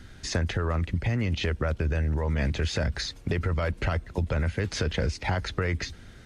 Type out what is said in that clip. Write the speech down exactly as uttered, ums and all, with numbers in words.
center around companionship rather than romance or sex. They provide practical benefits such as tax breaks,